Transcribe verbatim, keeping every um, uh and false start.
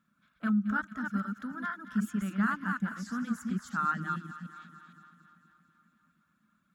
È un portafortuna che si regala a persone speciali.